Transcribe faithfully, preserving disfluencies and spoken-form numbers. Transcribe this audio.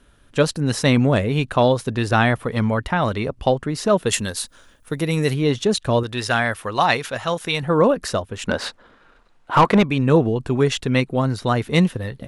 Just in the same way, he calls the desire for immortality a paltry selfishness, forgetting that he has just called the desire for life a healthy and heroic selfishness. How can it be noble to wish to make one's life infinite